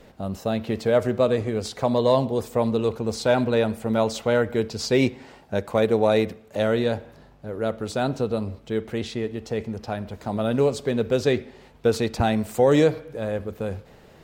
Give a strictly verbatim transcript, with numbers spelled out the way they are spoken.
And thank you to everybody who has come along, both from the local assembly and from elsewhere. Good to see uh, quite a wide area uh, represented, and do appreciate you taking the time to come. And I know it's been a busy, busy time for you uh, with the